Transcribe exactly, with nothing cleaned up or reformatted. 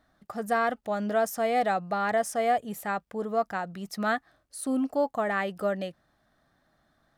एक हजार पन्ध्र सय र बाह्र सय इसापूर्वका बिचमा सुनको कढाई गर्ने